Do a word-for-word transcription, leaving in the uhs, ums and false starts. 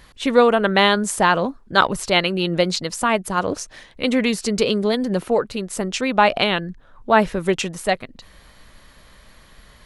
She rode on a man's saddle, notwithstanding the invention of side saddles, introduced into England in the fourteenth century by Anne, wife of Richard the Second.